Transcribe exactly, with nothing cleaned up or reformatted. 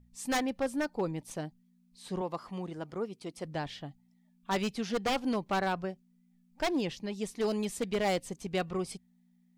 с нами познакомиться», — сурово хмурила брови тетя Даша. «А ведь уже давно пора бы. Конечно, если он не собирается тебя бросить